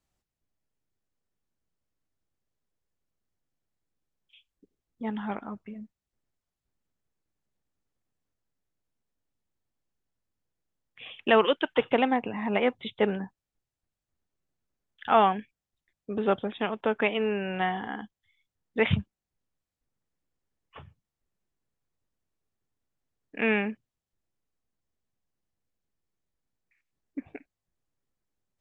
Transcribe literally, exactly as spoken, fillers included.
يا نهار ابيض. لو القطة بتتكلم هتلا- هلاقيها بتشتمنا. اه، بالظبط، عشان القطة كائن آه، رخم. امم.